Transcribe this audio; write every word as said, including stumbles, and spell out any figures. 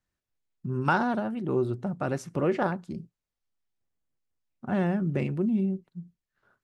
Maravilhoso, tá? Parece Projac. É, bem bonito.